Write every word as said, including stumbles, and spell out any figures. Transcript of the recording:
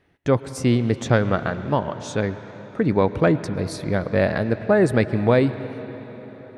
Doherty, Mitoma and March. So pretty well played to most of you out there. And the players making way,